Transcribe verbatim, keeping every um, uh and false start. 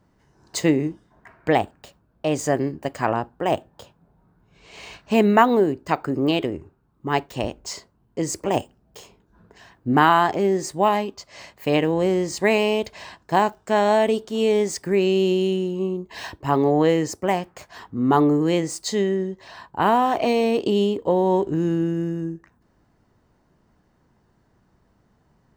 Two, black, as in the colour black. He mangu taku ngeru, my cat is black. Ma is white, Whero is red, Kakariki is green. Pango is black, Mangu is too, A, E, I, O, U.